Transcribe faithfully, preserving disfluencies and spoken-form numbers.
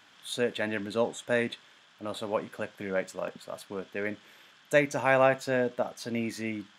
search engine results page, and also what your click-through rate's like, so that's worth doing. Data highlighter, that's an easy